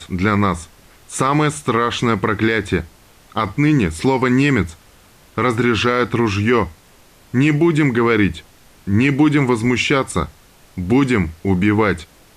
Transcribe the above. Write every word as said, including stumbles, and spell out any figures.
для нас самое страшное проклятие. Отныне слово «немец» разряжает ружье. Не будем говорить, не будем возмущаться, будем убивать.